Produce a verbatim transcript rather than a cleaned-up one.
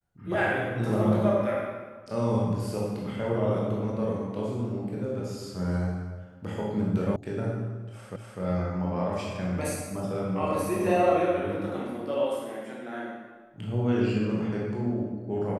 يعني بتبقى ما متقطع. اه بالظبط، بحاول على قد ما اقدر انتظم وكده، بس آه، بحكم الدراسة كده فما بعرفش اكمل. بس مثلا اه ممكن بس انت ايه اروح. رياض- رياضتك المفضله اصلا يعني بشكل عام؟ هو الجيم بحبه، وكورة